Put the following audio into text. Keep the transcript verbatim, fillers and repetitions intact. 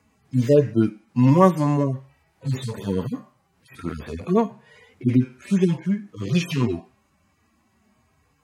il va de moins en moins concentré en vin, puisque le fait d'accord, et de plus en plus riche en eau.